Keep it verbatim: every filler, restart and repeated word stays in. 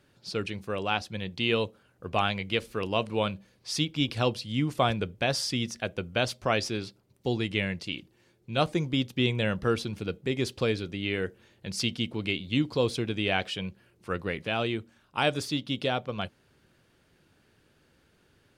Searching for a last-minute deal or buying a gift for a loved one, SeatGeek helps you find the best seats at the best prices, fully guaranteed. Nothing beats being there in person for the biggest plays of the year, and SeatGeek will get you closer to the action for a great value. I have the SeatGeek app on my